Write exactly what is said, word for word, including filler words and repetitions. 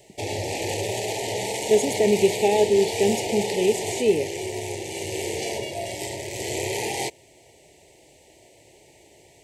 Das ist eine Gefahr, die ich ganz konkret sehe.